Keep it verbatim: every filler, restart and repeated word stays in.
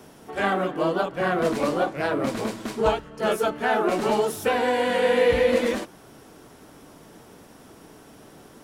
Parable, a parable, a parable. What does a parable say?